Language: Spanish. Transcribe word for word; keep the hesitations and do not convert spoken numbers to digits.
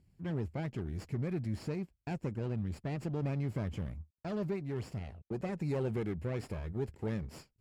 Partner with factories committed to safe, ethical, and responsible manufacturing. Elevate your style without the elevated price tag with Quince.